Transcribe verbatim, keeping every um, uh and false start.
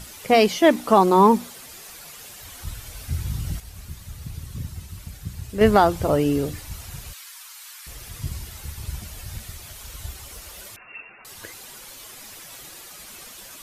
Okej, okay, szybko, no. Wywal to i już.